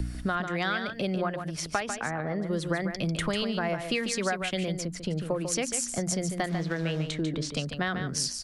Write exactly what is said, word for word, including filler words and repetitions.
Madrian, in one of the Spice Islands, was rent in twain by a fierce eruption in sixteen forty-six, and since then has remained two distinct mountains.